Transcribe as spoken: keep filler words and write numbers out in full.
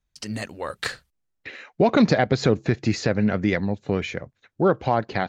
Network. Welcome to episode fifty-seven of the Emerald Flow Show. We're a podcast